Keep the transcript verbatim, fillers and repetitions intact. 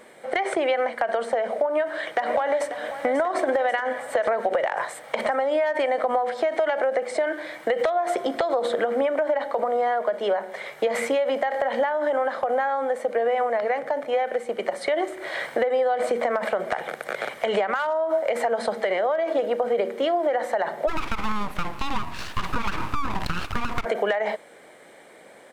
trece y viernes catorce de junio, las cuales no deberán ser recuperadas. Esta medida tiene como objeto la protección de todas y todos los miembros de la comunidad educativa y así evitar traslados en una jornada donde se prevé una gran cantidad de precipitaciones debido al sistema frontal. El llamado es a los sostenedores y equipos directivos de las salas particulares